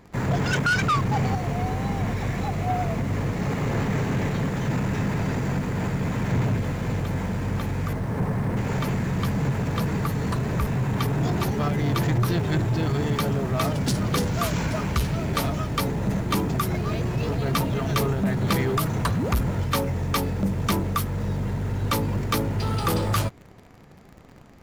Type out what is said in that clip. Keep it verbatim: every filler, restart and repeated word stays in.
বাড়ি ফিরতে ফিরতে হয়ে গেল রাত। জঙ্গলের এক ভিউ।